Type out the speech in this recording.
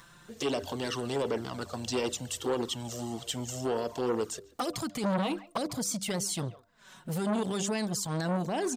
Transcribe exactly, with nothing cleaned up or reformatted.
Dès la première journée, ma belle-mère m'a comme dit hey, « tu me tutoies, là, tu me vois, tu me vois pas. » Autre témoin, autre situation. Venu rejoindre son amoureuse,